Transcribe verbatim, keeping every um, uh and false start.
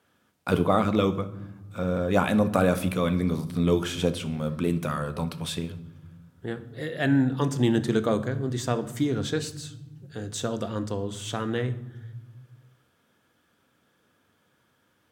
uit elkaar gaat lopen. Uh, ja, en dan Tagliafico. En ik denk dat het een logische zet is om uh, Blind daar dan te passeren. Ja, en Antony natuurlijk ook, hè? Want die staat op vier assists. Uh, hetzelfde aantal als Sané.